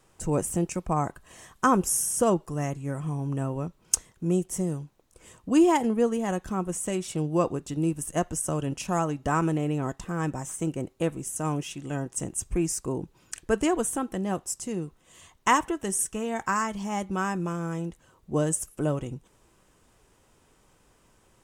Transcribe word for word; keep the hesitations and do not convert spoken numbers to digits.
towards Central Park. I'm so glad you're home, Noah. Me too. We hadn't really had a conversation, what with Geneva's episode and Charlie dominating our time by singing every song she learned since preschool. But there was something else too. After the scare I'd had, my mind was floating.